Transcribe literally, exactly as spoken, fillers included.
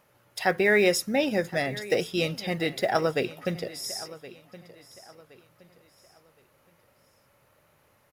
Tiberius may have meant that he intended to elevate Quintus.